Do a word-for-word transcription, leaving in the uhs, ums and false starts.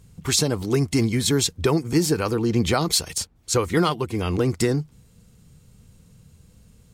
percent of LinkedIn users don't visit other leading job sites. So if you're not looking on LinkedIn...